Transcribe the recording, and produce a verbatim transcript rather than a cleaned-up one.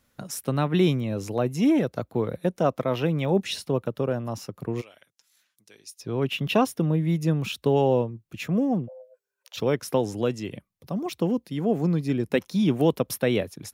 становление злодея такое — это отражение общества, которое нас окружает. То есть очень часто мы видим, что почему человек стал злодеем? Потому что вот его вынудили такие вот обстоятельства.